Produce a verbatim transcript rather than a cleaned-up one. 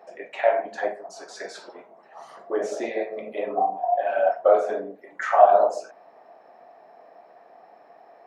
it can be taken successfully. We're seeing in uh, both in, in trials